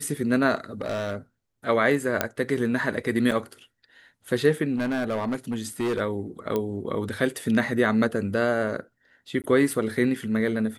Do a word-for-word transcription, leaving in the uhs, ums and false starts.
نفسي في ان انا ابقى او عايز اتجه للناحيه الاكاديميه اكتر. فشايف ان انا لو عملت ماجستير او او او دخلت في الناحيه دي عامه، ده شيء كويس ولا خليني في المجال اللي انا